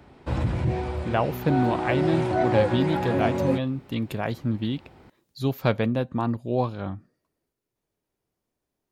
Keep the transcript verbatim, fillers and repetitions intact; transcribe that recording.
Laufen nur eine oder wenige Leitungen den gleichen Weg, so verwendet man Rohre.